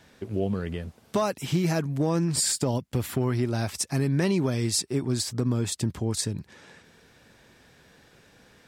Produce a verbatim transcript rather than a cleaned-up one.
warmer again. But he had one stop before he left, and in many ways it was the most important.